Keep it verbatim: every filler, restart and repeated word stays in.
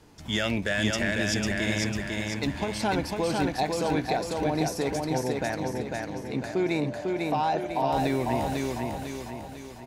Young Bantan is in the game. In, the game. in Punch Time in Explosion X L, we've got twenty-six total battles, including five all-new arenas.